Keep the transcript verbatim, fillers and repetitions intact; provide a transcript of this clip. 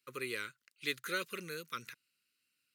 माबोरैया लिरग्राफोरनो बान्था